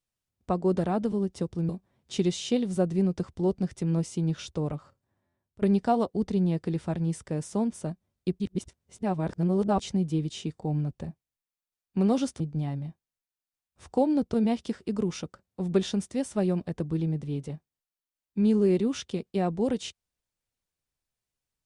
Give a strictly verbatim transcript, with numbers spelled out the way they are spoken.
Погода радовала теплыми, через щель в задвинутых плотных темно-синих шторах. Проникало утреннее калифорнийское солнце и пить сняварно-молодочной девичьей комнаты. Множество днями. В комнату мягких игрушек, в большинстве своем это были медведи. Милые рюшки и оборочки